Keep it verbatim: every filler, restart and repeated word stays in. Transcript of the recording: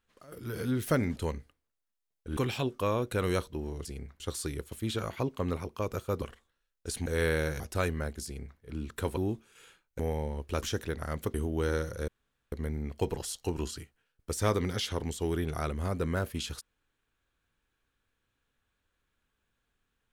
الفن تون. كل حلقة كانوا ياخدوا زين شخصية، ففي حلقة من الحلقات أخذ اسمه تايم ماجازين الكفر بشكل عام، هو من قبرص قبرصي، بس هذا من أشهر مصورين العالم. هذا ما في شخص